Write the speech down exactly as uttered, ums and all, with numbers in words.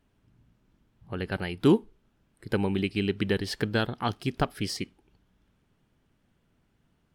Oleh karena itu, kita memiliki lebih dari sekedar Alkitab fisik.